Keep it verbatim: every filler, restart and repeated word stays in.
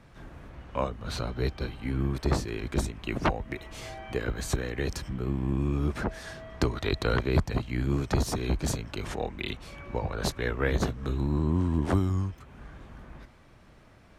I must have better use this thinking for me. There is very little move. Do they better use this thinking for me? Want the spirit move?